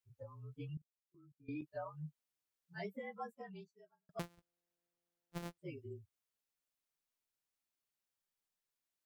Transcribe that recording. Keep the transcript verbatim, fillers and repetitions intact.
Então não tem porquê e tal, né? Mas é basicamente levar segredo.